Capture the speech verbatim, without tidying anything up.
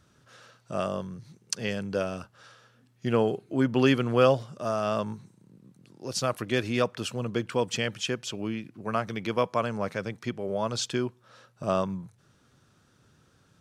Um, and, uh, you know, we believe in Will. Um, let's not forget he helped us win a Big twelve championship, so we, we're not going to give up on him like I think people want us to. Um,